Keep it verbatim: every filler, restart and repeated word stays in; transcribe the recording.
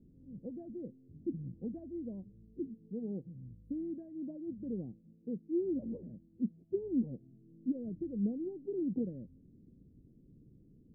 おかしいおかしいぞ。もう盛大にバグってるわ。え、いいのこれ。来てんの？いやいや、てか何が来るんこれ。